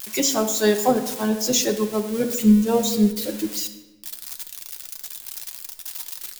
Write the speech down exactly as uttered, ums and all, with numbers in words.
კი სავსე იყო ერთმანეთზე შედუღებული ბრინჯაოს ნივთებით.